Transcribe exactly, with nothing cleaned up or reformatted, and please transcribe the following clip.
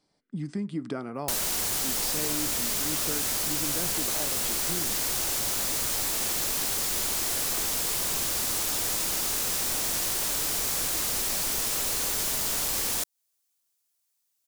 You think you've done it all. You've saved, you've researched, you've invested all that you can.